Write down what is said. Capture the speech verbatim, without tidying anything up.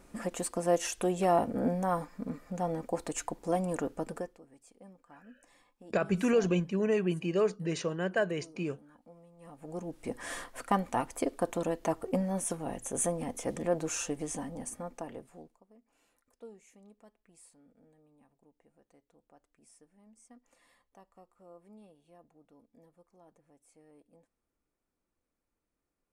Хочу сказать, что я на данную кофточку планирую подготовить МК. Capítulos veintiuno y veintidós de Sonata de Estío. У меня в группе ВКонтакте, которая так и называется «Занятия для души вязания» с Натальей Волковой. Кто еще не подписан на меня в группе в этой, то подписываемся, так как в ней я буду выкладывать информацию.